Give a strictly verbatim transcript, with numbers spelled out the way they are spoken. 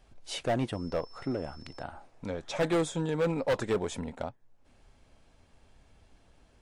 시간이 좀 더 흘러야 합니다. 네, 차 교수님은 어떻게 보십니까?